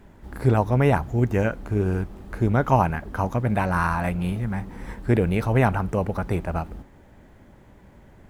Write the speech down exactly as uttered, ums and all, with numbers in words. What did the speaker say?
คือเราก็ไม่อยากพูดเยอะคือคือเมื่อก่อนอ่ะเขาก็เป็นดาราอะไรอย่างงี้ใช่ไหมคือเดี๋ยวนี้เขาพยายามทำตัวปกติแต่แบบ